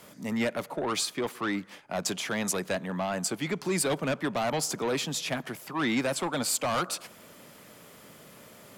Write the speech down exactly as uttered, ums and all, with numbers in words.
And yet, of course, feel free uh, to translate that in your mind. So if you could please open up your Bibles to Galatians chapter three. That's where we're going to start.